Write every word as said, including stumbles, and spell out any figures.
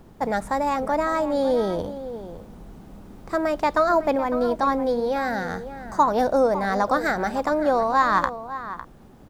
แต่นักแสดงก็ได้นี่ทำไมแกต้องเอาเป็นวันนี้ตอนนี้อ่ะของอย่างอื่นนะเราก็หามาให้ต้องเยอะอ่ะ